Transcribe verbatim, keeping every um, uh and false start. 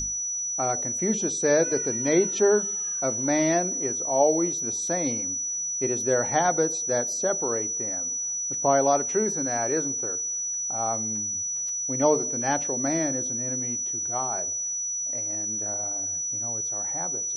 Uh, Confucius said that the nature of man is always the same. It is their habits that separate them. There's probably a lot of truth in that, isn't there? Um, we know that the natural man is an enemy to God. And, uh, you know, it's our habits.